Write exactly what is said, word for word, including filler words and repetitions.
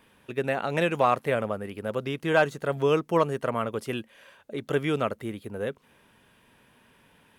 നൽകുന്ന അങ്ങനെ ഒരു വാർത്തയാണ് വന്നിരിക്കുന്നത്. അപ്പോൾ ദീപ്തിയുടെ ആ ഒരു ചിത്രം വേൾപൂൾ എന്ന ചിത്രമാണ് കൊച്ചിയിൽ ഈ പ്രിവ്യൂ നടത്തിയിരിക്കുന്നത്.